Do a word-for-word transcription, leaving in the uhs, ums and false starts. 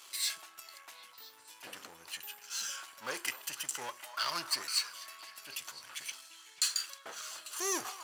thirty-four inches. Make it thirty-four ounces. thirty-four inches. Whew.